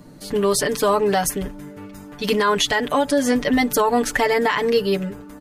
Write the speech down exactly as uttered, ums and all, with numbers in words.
kostenlos entsorgen lassen. Die genauen Standorte sind im Entsorgungskalender angegeben.